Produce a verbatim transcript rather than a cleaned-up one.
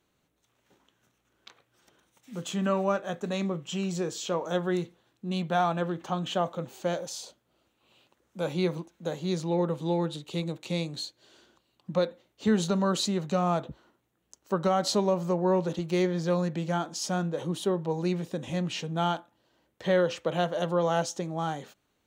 But you know what? At the name of Jesus shall every knee bow and every tongue shall confess that he, have, that he is Lord of lords and King of kings. But here's the mercy of God. For God so loved the world that he gave his only begotten Son, that whosoever believeth in him should not perish, but have everlasting life.